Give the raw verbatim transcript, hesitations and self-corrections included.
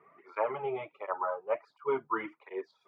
examining a camera next to a briefcase